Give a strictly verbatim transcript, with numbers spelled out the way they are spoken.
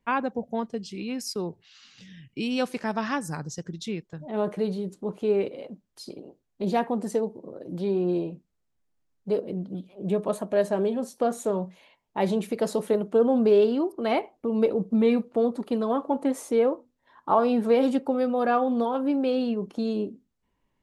por conta disso, e eu ficava arrasada, você acredita? Eu acredito, porque ti- já aconteceu de, de, de eu passar por essa mesma situação. A gente fica sofrendo pelo meio, né? O me- o meio ponto que não aconteceu, ao invés de comemorar o nove e meio, que